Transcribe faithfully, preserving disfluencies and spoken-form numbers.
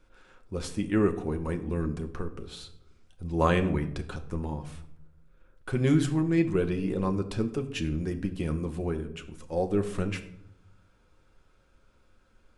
lest the Iroquois might learn their purpose and lie in wait to cut them off. Canoes were made ready, and on the tenth of June they began the voyage with all their French